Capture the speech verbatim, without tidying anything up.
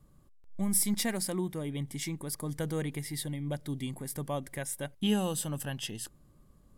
Un sincero saluto ai venticinque ascoltatori che si sono imbattuti in questo podcast. Io sono Francesco.